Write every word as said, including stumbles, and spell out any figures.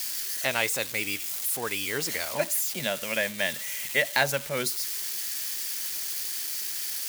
And I said maybe forty years ago. That's, you know, what I meant. It, as opposed